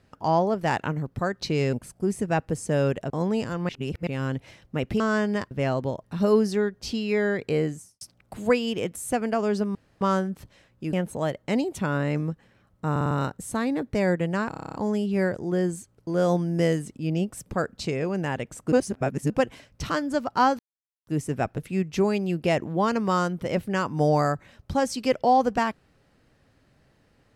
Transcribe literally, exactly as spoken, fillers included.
All of that on her part two exclusive episode of Only on my Patreon. My Patreon available Hoser tier is great. It's seven dollars a month. You cancel at any time. Uh, sign up there to not only hear Liz Lil Miz Unique's part two and that exclusive episode, but tons of other exclusive up. If you join, you get one a month, if not more. Plus, you get all the back